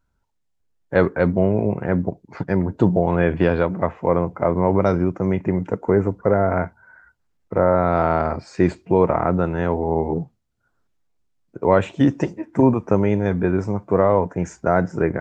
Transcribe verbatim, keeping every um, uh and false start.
É, é bom, é bom, é muito bom, né? Viajar para fora, no caso, mas o Brasil também tem muita coisa para para ser explorada, né? O, eu acho que tem de tudo também, né? Beleza natural, tem cidades legais.